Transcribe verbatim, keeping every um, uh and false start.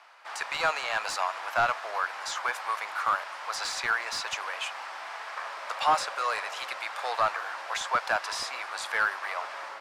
To be on the Amazon without a board in the swift-moving current was a serious situation. The possibility that he could be pulled under or swept out to sea was very real.